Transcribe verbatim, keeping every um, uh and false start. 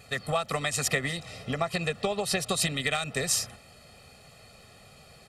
De cuatro meses que vi, la imagen de todos estos inmigrantes